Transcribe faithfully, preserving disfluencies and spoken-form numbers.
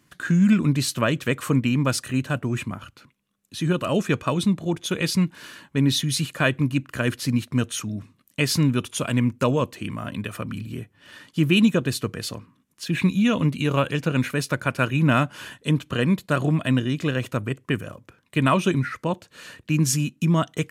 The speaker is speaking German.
kühl und ist weit weg von dem, was Greta durchmacht. Sie hört auf, ihr Pausenbrot zu essen. Wenn es Süßigkeiten gibt, greift sie nicht mehr zu. Essen wird zu einem Dauerthema in der Familie. Je weniger, desto besser. Zwischen ihr und ihrer älteren Schwester Katharina entbrennt darum ein regelrechter Wettbewerb. Genauso im Sport, den sie immer